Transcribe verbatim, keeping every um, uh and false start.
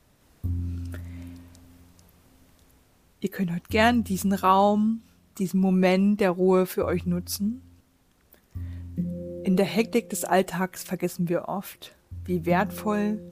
Ihr könnt heute gern diesen Raum, diesen Moment der Ruhe für euch nutzen. In der Hektik des Alltags vergessen wir oft, wie wertvoll